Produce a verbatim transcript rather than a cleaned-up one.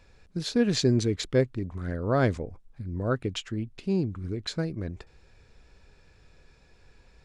The citizens expected my arrival, and Market Street teemed with excitement.